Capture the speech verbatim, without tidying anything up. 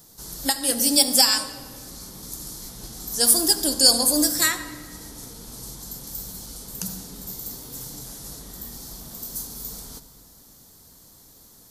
Đặc điểm gì nhận dạng giữa phương thức trừu tượng và phương thức khác?